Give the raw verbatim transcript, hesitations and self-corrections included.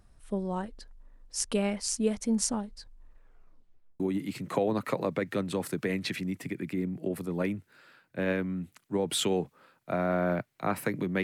for light, scarce yet in sight. You can call on a couple of big guns off the bench if you need to get the game over the line, um, Rob. So uh, I think we might